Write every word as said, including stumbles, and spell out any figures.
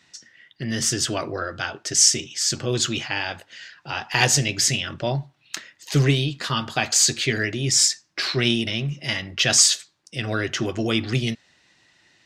And this is what we're about to see. Suppose we have, uh, as an example, three complex securities trading, and just in order to avoid re